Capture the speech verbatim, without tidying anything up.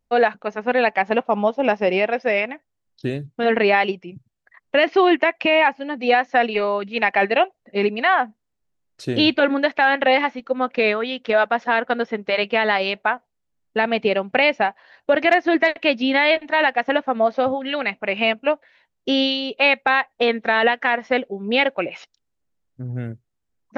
las cosas sobre la Casa de los Famosos, la serie de R C N, Sí. bueno, el reality. Resulta que hace unos días salió Gina Calderón, eliminada. Sí. Y todo el mundo estaba en redes así como que, oye, ¿qué va a pasar cuando se entere que a la E P A la metieron presa? Porque resulta que Gina entra a la Casa de los Famosos un lunes, por ejemplo, y E P A entra a la cárcel un miércoles. Ujú.